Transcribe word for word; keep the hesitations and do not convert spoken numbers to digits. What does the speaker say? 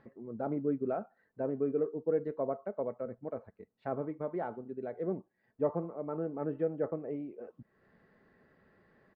দামি বইগুলা দামি বইগুলোর উপরের যে কভারটা কভারটা অনেক মোটা থাকে, স্বাভাবিকভাবেই আগুন যদি লাগে এবং যখন মানুষ মানুষজন যখন এই